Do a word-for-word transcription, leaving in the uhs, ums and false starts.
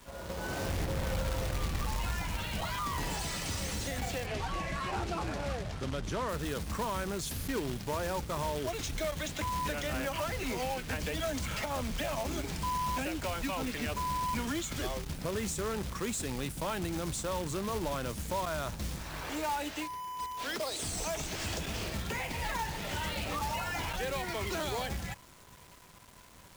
The majority of crime is fueled by alcohol. Why don't you go arrest the no, again no. You're hiding? Oh, if you don't calm down, then you're going to get arrested. Police are increasingly finding themselves in the line of fire. Yeah, I think... Get off him, right?